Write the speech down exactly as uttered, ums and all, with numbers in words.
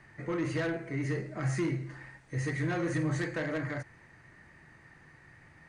policial que dice así: seccional decimosexta Granja